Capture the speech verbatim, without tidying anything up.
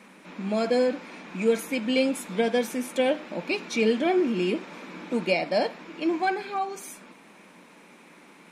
mother, your siblings, brother, sister. Okay, children live together in one house.